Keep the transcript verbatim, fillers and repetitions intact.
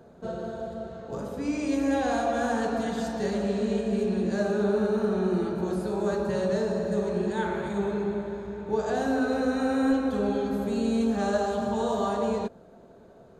وفيها ما تشتهيه الأنفس وتلذ الأعين وأنتم فيها خالدون